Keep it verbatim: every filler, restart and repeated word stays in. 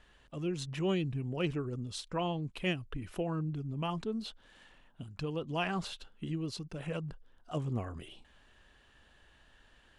Others joined him later in the strong camp he formed in the mountains, until at last he was at the head of an army.